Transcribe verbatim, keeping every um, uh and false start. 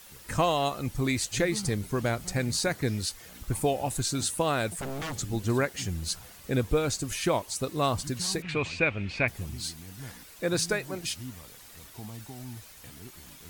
car and police chased him for about ten seconds before officers fired from multiple directions in a burst of shots that lasted six or seven seconds. In a statement...